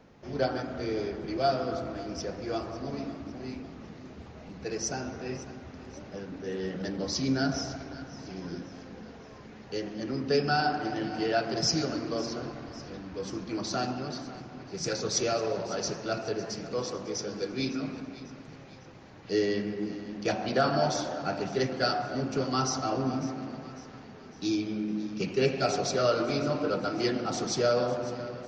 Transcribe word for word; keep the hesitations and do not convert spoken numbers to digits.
puramente privado, es una iniciativa muy, muy interesante de mendocinas en, en un tema en el que ha crecido Mendoza en los últimos años, que se ha asociado a ese clúster exitoso que es el del vino, eh, que aspiramos a que crezca mucho más aún y que crezca asociado al vino, pero también asociado